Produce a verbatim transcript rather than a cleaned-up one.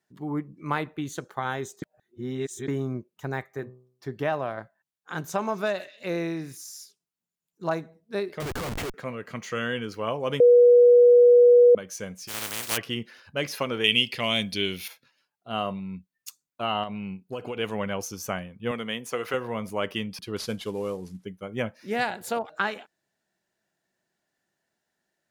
we might be surprised he is being connected together. And some of it is like they, kind of contra- kind of contrarian as well. I think makes sense. You know what I mean? Like he makes fun of any kind of um um like what everyone else is saying. You know what I mean? So if everyone's like into essential oils and things like that, yeah. Yeah. So I